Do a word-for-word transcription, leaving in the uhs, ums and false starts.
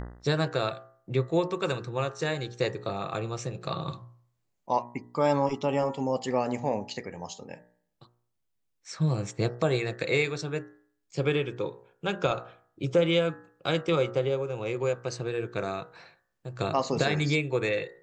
じゃあなんか、旅行とかでも友達会いに行きたいとかありませんか？あ、一回あの、イタリアの友達が日本来てくれましたね。そうなんですね。やっぱりなんか英語喋、喋れると、なんか、イタリア、相手はイタリア語でも英語やっぱ喋れるから、なんあ、か、そうです、そうです。第二言語で